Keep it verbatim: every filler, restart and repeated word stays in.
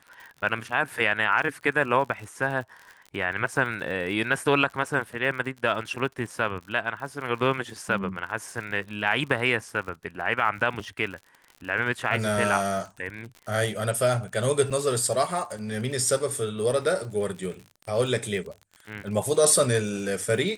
فانا مش عارف يعني، عارف كده اللي هو بحسها. يعني مثلا آه، الناس تقول لك مثلا في ريال مدريد ده انشيلوتي السبب. لا، انا حاسس ان جوارديولا مش السبب. مم. انا حاسس ان اللعيبه هي السبب. اللعيبه عندها مشكله. اللعيبه مش عايزه تلعب. انا فاهمني؟ ايوه انا فاهم. كان وجهة نظري الصراحه ان مين السبب في اللي ورا ده؟ جوارديولا. هقول لك ليه بقى. امم. المفروض اصلا الفريق